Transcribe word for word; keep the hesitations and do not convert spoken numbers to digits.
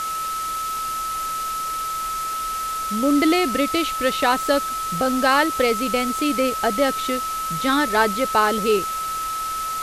मुंढले British प्रशासक Bengal presidency दे अध्यक्ष जां राज्यपाल हे।